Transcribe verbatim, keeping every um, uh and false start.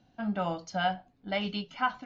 granddaughter, Lady Catherine